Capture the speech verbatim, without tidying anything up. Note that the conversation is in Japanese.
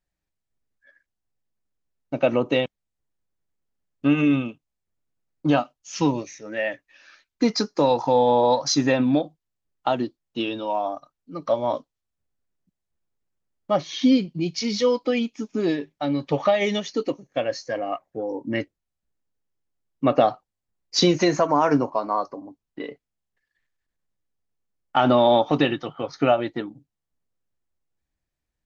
なんか露店、うん。いや、そうですよね。で、ちょっとこう、自然もあるっていうのは、なんかまあ、まあ、非日常と言いつつ、あの、都会の人とかからしたら、こう、め、また、新鮮さもあるのかなと思って、あの、ホテルとかを比べても。